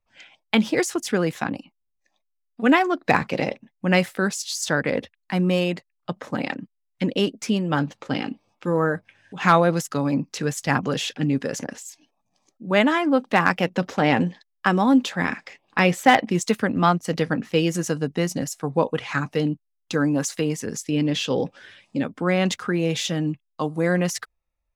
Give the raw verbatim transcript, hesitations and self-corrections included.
And here's what's really funny. When I look back at it, when I first started, I made a plan, an eighteen-month plan for how I was going to establish a new business. When I look back at the plan, I'm on track. I set these different months at different phases of the business for what would happen during those phases, the initial, you know, brand creation, awareness